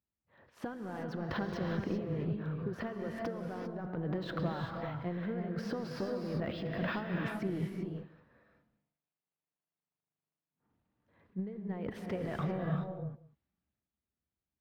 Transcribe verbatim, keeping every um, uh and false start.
Sunrise went hunting with Evening, whose head was still bound up in a dishcloth, and hurrying so slowly that he could hardly see. Midnight stayed at home.